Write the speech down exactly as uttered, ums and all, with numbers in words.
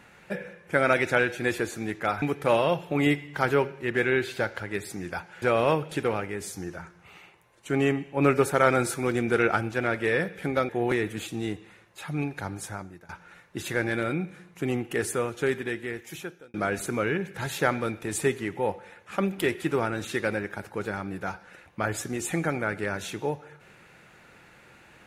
평안하게 잘 지내셨습니까? 지금부터 홍익 가족 예배를 시작하겠습니다. 먼저 기도하겠습니다. 주님, 오늘도 사랑하는 성도님들을 안전하게 평강 보호해 주시니 참 감사합니다. 이 시간에는 주님께서 저희들에게 주셨던 말씀을 다시 한번 되새기고 함께 기도하는 시간을 갖고자 합니다. 말씀이 생각나게 하시고